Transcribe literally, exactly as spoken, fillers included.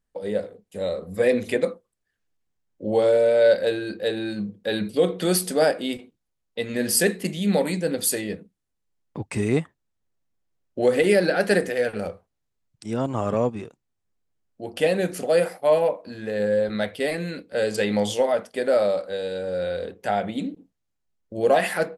وهي كفان كده. والبلوت تويست بقى ايه؟ ان الست دي مريضة نفسيا، اوكي. وهي اللي قتلت عيالها. يا نهار ابيض. وكانت رايحة لمكان آه، زي مزرعة كده، آه، تعابين، ورايحة